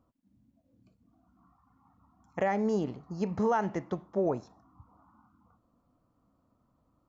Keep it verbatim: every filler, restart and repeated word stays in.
рамиль еблан ты тупой